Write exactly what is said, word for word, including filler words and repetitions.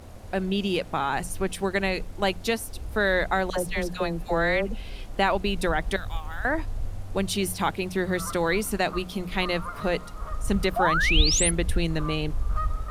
immediate boss, which we're gonna like just for our listeners going forward, that will be Director R when she's talking through her story, so that we can kind of put some differentiation between the main